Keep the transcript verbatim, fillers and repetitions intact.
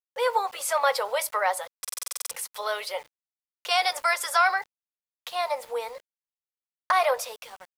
It won't be so much a whisper as a explosion. Cannons versus armor? Cannons win. I don't take cover.